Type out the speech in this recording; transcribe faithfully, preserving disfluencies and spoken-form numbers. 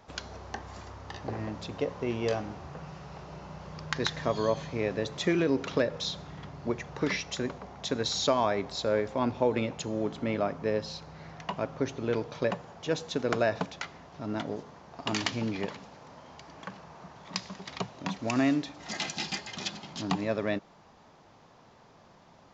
And to get the um, this cover off here, there's two little clips which push to, to the side. So if I'm holding it towards me like this, I push the little clip just to the left and that will unhinge it. That's one end, and the other end